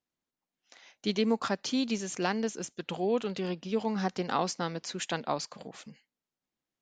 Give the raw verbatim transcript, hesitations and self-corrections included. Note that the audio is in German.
Die Demokratie dieses Landes ist bedroht und die Regierung hat den Ausnahmezustand ausgerufen.